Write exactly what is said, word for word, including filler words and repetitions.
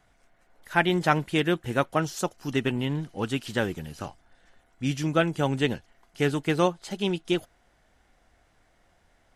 카린 장피에르 백악관 수석 부대변인은 어제 기자회견에서 미중 간 경쟁을 계속해서 책임있게